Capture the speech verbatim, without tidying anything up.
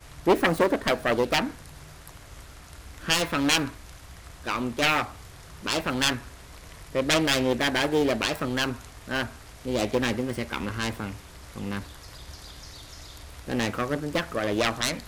Viết phân số tích hợp vào dãy chấm. hai phần năm cộng cho bảy phần năm. Thì bên này người ta đã ghi là bảy phần năm. À, như vậy chỗ này chúng ta sẽ cộng là hai phần phần năm. Cái này có cái tính chất gọi là giao phán.